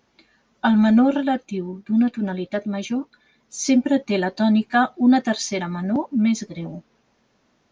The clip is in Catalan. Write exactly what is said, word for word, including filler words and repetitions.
El menor relatiu d'una tonalitat major sempre té la tònica una tercera menor més greu.